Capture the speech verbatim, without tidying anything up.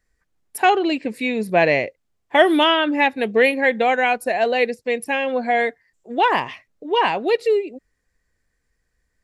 totally confused by that. Her mom having to bring her daughter out to L A to spend time with her. Why? Why? Would you?